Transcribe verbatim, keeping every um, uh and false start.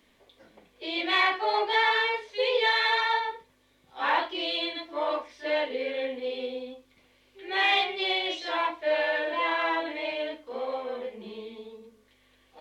Íme fogás fiát, akin fogsz örülni, menj és a földre mélkodni.